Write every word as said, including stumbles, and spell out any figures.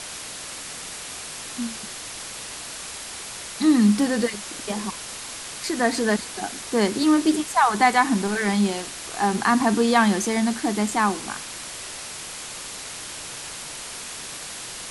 嗯，对对对，特别好。是的，是的，是的，对，因为毕竟下午大家很多人也嗯安排不一样，有些人的课在下午嘛。